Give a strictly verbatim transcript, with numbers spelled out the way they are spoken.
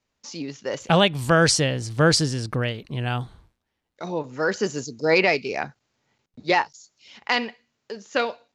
use this. I like Versus. Versus is great, you know? Oh, Versus is a great idea. Yes. And so